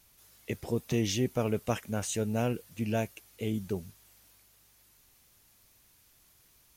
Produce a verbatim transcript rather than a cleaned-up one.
est protégée par le parc national du lac Eildon.